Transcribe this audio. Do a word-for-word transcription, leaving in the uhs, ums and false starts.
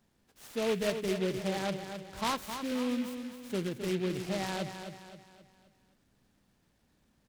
so that they would have costumes, so that they would have